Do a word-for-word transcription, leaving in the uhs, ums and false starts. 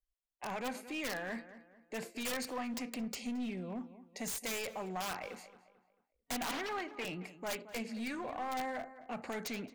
out of fear, the fear is going to continue to stay alive. And I really think, like, if you are approaching